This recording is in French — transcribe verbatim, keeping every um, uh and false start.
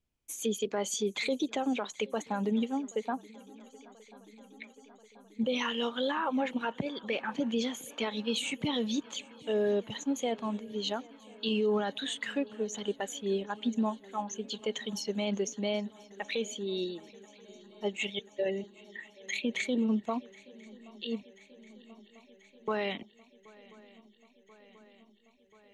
C'est c'est passé très vite, hein. Genre, c'était quoi? C'était en deux mille vingt, c'est ça? Ben alors là, moi je me rappelle, ben en fait déjà c'était arrivé super vite, euh, personne s'y attendait déjà, et on a tous cru que ça allait passer rapidement. Enfin, on s'est dit peut-être une semaine, deux semaines, après c'est ça a duré euh, très très longtemps, et ouais,